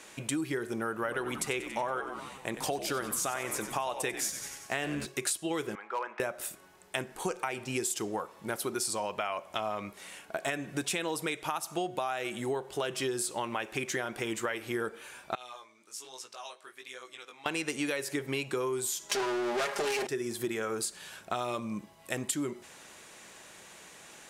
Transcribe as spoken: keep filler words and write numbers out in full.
we do here at the Nerdwriter. We take art and culture and science and politics and explore them and go in depth and put ideas to work. And that's what this is all about. Um, and the channel is made possible by your pledges on my Patreon page right here. Um, as little as a dollar per video. You know, the money that you guys give me goes directly into these videos um, and to